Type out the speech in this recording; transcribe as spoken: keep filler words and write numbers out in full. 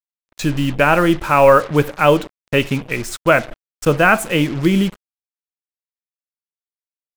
to the battery power without taking a sweat. So that's a really